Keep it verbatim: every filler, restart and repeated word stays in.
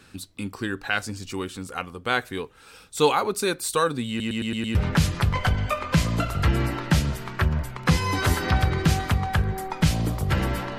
in clear passing situations out of the backfield. So I would say at the start of the year, you, you, you,